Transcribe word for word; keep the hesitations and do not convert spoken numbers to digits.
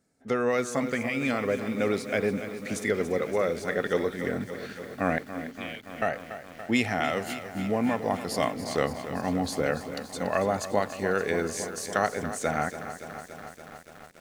There was something hanging on it, but I didn't notice, I didn't piece together what it was. I gotta go look again. All right, all right, all right. We have one more block of songs, so we're almost there. So our last block here is Scott and Zach.